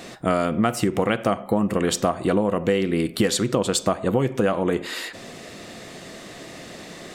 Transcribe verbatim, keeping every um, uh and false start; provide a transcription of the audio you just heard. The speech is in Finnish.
Matthew Porretta Controlista ja Laura Bailey Gears vitosesta, ja voittaja oli